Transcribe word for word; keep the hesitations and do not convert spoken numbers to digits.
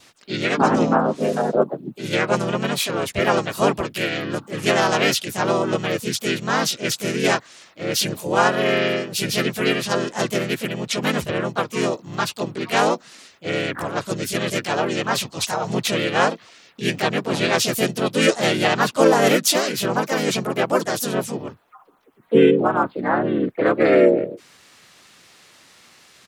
Y llegue cuando, y llegue cuando menos menos se lo espera, a lo mejor, porque el día de Alavés quizá lo, lo merecisteis más. Este día, eh, sin jugar, eh, sin ser inferiores al, al Tenerife, ni mucho menos, pero era un partido más complicado eh, por las condiciones de calor y demás, os costaba mucho llegar. Y en cambio, pues llega ese centro tuyo, eh, y además con la derecha, y se lo marcan ellos en propia puerta. Esto es el fútbol. Sí, bueno, al final creo que